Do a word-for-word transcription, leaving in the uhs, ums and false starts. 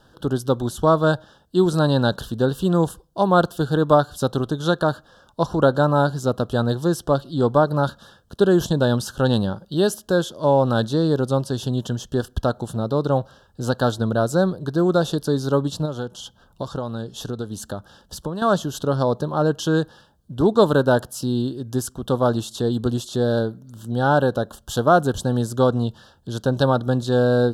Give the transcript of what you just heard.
który zdobył sławę i uznanie na krwi delfinów, o martwych rybach w zatrutych rzekach, o huraganach, zatapianych wyspach i o bagnach, które już nie dają schronienia. Jest też o nadziei rodzącej się niczym śpiew ptaków nad Odrą za każdym razem, gdy uda się coś zrobić na rzecz ochrony środowiska. Wspomniałaś już trochę o tym, ale czy długo w redakcji dyskutowaliście i byliście w miarę tak w przewadze, przynajmniej zgodni, że ten temat będzie